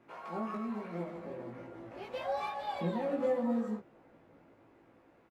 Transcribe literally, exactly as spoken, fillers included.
I don't believe in warfare. Whenever there was